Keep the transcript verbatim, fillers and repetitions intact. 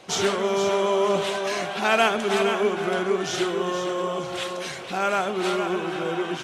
شو حرم رو برو شو حرم رو برو